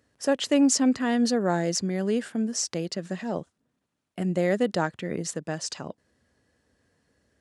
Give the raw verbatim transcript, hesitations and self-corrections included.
Such things sometimes arise merely from the state of the health, and there the doctor is the best help.